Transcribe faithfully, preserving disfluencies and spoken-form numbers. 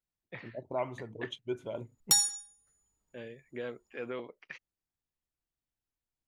في الاخر عملوا سندوتش بيض فعلا. ايوه جامد يا دوبك.